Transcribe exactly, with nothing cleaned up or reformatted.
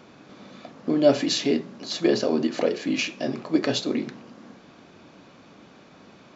Nonya Fish Head Sweet and Sour Deep Fried Fish and Kuih Kasturi